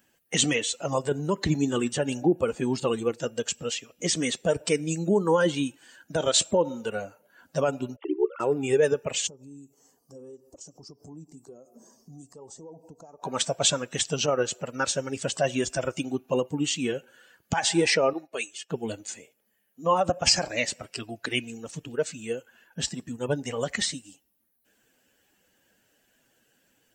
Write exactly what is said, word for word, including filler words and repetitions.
És més, en el de no criminalitzar ningú per fer ús de la llibertat d'expressió. És més, perquè ningú no hagi de respondre davant d'un tribunal, ni d'haver de perseguir, d'haver persecució política, ni que el seu autocar, com està passant aquestes hores per anar-se a manifestar i estar retingut per la policia, passi això en un país que volem fer. No ha de passar res perquè algú cremi una fotografia, estripi una bandera, la que sigui.